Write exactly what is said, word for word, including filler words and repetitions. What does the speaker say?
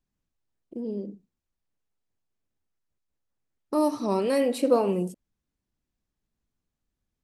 嗯，哦，好，那你确保我们